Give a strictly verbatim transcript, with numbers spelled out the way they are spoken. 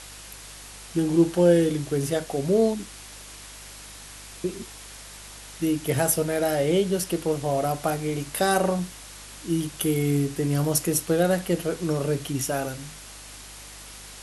de un grupo de delincuencia común, y que esa zona era de ellos, que por favor apague el carro y que teníamos que esperar a que re- nos requisaran.